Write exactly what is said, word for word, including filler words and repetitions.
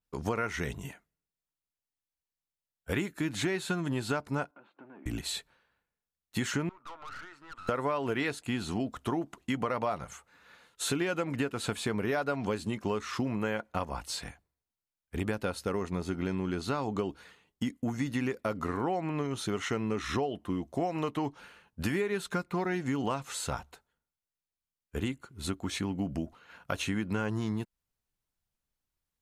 Выражение. Рик и Джейсон внезапно остановились. Тишину дома жизни взорвал резкий звук труб и барабанов. Следом, где-то совсем рядом, возникла шумная овация. Ребята осторожно заглянули за угол и увидели огромную, совершенно желтую комнату, дверь из которой вела в сад. Рик закусил губу. Очевидно, они не